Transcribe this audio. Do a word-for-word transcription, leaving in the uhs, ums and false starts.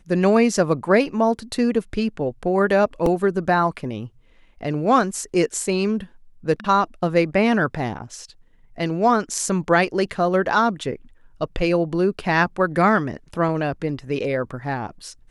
The noise of a great multitude of people poured up over the balcony, and once it seemed the top of a banner passed, and once some brightly colored object, a pale blue cap or garment thrown up into the air perhaps.